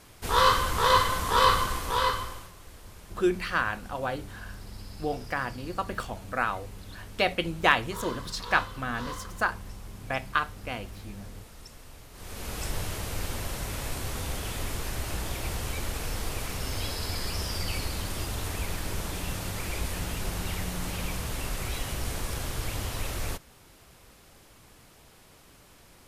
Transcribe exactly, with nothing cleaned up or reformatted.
พื้นฐานเอาไว้วงการนี้ต้องเป็นของเราแกเป็นใหญ่ที่สุดแล้วจะกลับมาเนี่ยจะแบ็กอัพแกอีกทีนึง